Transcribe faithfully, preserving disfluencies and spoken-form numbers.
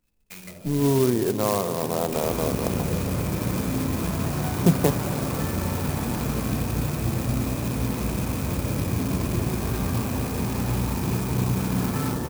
Uy, no, no, no, no, no, no.